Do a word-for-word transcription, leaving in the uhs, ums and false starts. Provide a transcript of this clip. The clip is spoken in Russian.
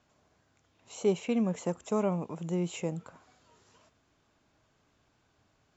все фильмы с актером вдовиченко